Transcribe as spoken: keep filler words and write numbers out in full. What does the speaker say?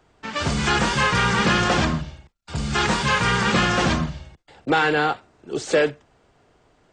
معنا الأستاذ